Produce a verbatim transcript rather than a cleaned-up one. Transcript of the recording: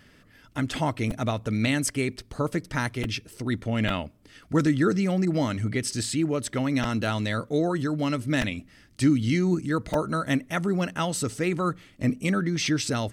I'm talking about the Manscaped Perfect Package three point oh. Whether you're the only one who gets to see what's going on down there or you're one of many, do you, your partner, and everyone else a favor and introduce yourself